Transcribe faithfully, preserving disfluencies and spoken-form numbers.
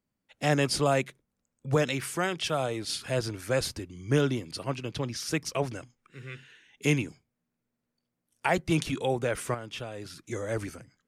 And it's like when a franchise has invested millions, one hundred twenty-six of them, mm-hmm. in you, I think you owe that franchise your everything.